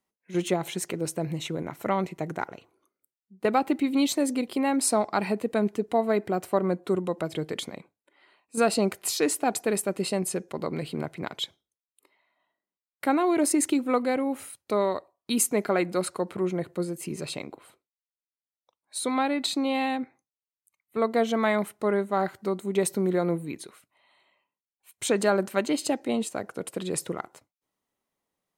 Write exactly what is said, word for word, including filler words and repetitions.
Rzuciła wszystkie dostępne siły na front i tak dalej. Debaty piwniczne z Girkinem są archetypem typowej platformy turbopatriotycznej. Zasięg trzysta do czterystu tysięcy podobnych im napinaczy. Kanały rosyjskich vlogerów to istny kalejdoskop różnych pozycji i zasięgów. Sumarycznie vlogerzy mają w porywach do dwudziestu milionów widzów. W przedziale dwadzieścia pięć tak do czterdziestu lat.